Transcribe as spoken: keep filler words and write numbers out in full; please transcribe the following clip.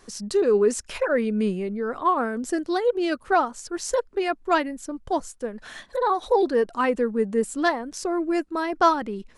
do is carry me in your arms and lay me across or set me upright in some postern, and I'll hold it either with this lance or with my body.